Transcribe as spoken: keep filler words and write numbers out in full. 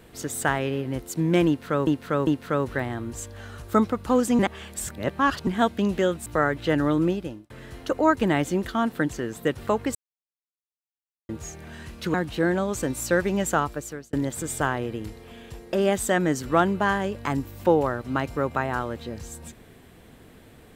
society and its many pro, pro programs, from proposing and helping build for our general meeting, to organizing conferences that focus to our journals and serving as officers in this society. A S M is run by and for microbiologists.